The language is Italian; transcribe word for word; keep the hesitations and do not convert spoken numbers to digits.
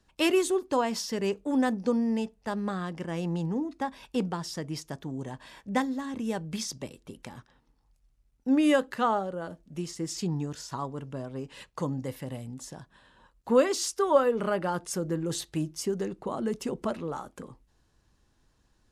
e risultò essere una donnetta magra e minuta e bassa di statura, dall'aria bisbetica. «Mia cara», disse il signor Sowerberry con deferenza, «questo è il ragazzo dell'ospizio del quale ti ho parlato».